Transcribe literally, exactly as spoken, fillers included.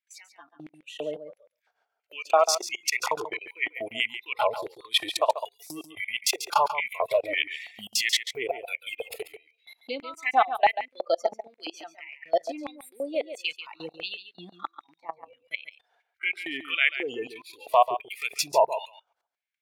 香港是为国家心理健康委员会鼓励各场所和学校投资于健康预防战略，以节省未来的医疗费用。联邦财长弗兰德和将公布一项改革金融服务业的计划，也回应银行行家委员会。根据格莱顿研究所发布的一份新报告，